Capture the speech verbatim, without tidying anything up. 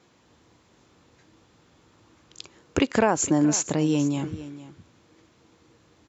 прекрасное настроение